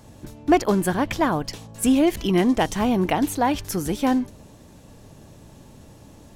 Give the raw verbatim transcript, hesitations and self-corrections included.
mit unserer Cloud. Sie hilft Ihnen, Dateien ganz leicht zu sichern